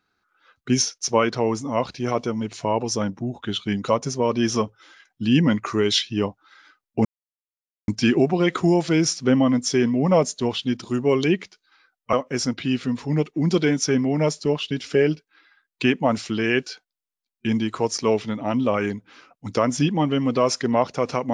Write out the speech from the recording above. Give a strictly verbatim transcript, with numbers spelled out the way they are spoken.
Bis zweitausendacht, hier hat er mit Faber sein Buch geschrieben. Gerade das war dieser Lehman Crash hier. Und die obere Kurve ist, wenn man einen zehn-Monats-Durchschnitt drüber legt, äh, S und P fünfhundert unter den zehn-Monats-Durchschnitt fällt, geht man flat in die kurzlaufenden Anleihen. Und dann sieht man, wenn man das gemacht hat, hat man